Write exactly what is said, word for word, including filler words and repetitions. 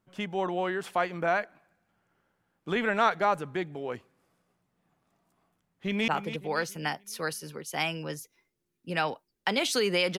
keyboard warriors fighting back. Believe it or not, God's a big boy. He needs about the divorce, and that sources were saying was, you know, initially they had